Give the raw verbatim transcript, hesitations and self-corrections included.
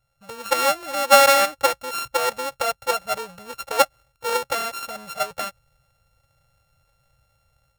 विभिन्न विवरण प्रतिस्पर्धी तत्त्वहरू बीचको एउटा सम्झौता।